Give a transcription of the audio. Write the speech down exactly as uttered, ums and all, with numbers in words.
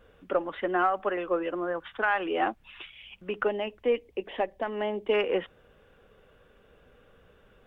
promocionado por el gobierno de Australia. Be Connected exactamente es